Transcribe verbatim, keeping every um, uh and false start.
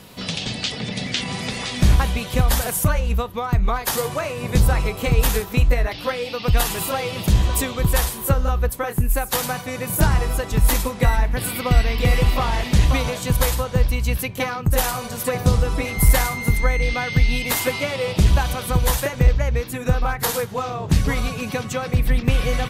I'd become a slave of my microwave. It's like a cave, the feet that I crave. I become a slave to its essence. I love its presence. I put my food inside. It's such a simple guy. Presses the button, get it five minutes. Just wait for the digits to count down. Just wait for the beat sounds. It's ready, my reheating spaghetti. That's how someone fed me, led me to the microwave world. Reheating, come join me, free me in a